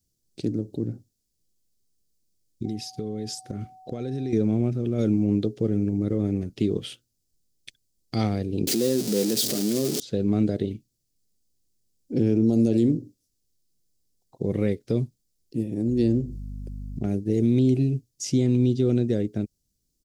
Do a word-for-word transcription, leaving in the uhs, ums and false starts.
Qué locura. Listo, está. ¿Cuál es el idioma más hablado del mundo por el número de nativos? A, el inglés, B, el español, C, el mandarín. El mandarín. Correcto. Bien, bien. Más de mil cien millones de habitantes.